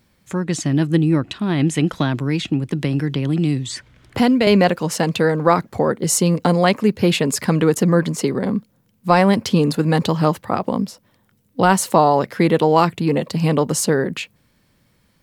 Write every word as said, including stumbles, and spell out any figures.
Ferguson of The New York Times in collaboration with the Bangor Daily News. Penn Bay Medical Center in Rockport is seeing unlikely patients come to its emergency room, violent teens with mental health problems. Last fall, it created a locked unit to handle the surge.